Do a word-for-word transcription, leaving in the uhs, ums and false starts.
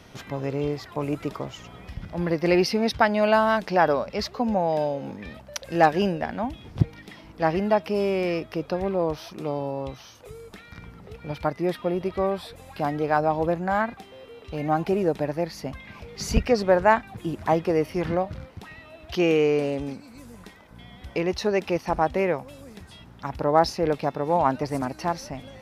los poderes políticos. Hombre, Televisión Española, claro, es como la guinda, ¿no? La guinda que, que todos los, los, los partidos políticos que han llegado a gobernar eh, no han querido perderse. Sí que es verdad, y hay que decirlo, que el hecho de que Zapatero aprobase lo que aprobó antes de marcharse,